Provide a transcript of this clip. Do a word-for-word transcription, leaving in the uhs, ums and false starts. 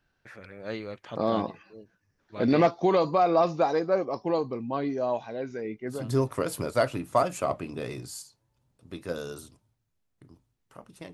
ايوه بتحط عليه. اه انما وبعدين الكولر بقى اللي قصدي عليه ده يبقى كولر بالميه وحاجات زي كده. Until Christmas, actually five shopping days, because you probably can't